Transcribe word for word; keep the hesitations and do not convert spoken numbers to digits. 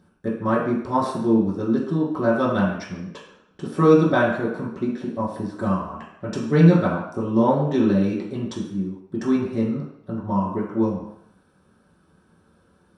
It might be possible with a little clever management to throw the banker completely off his guard and to bring about the long-delayed interview between him and Margaret Wilmot.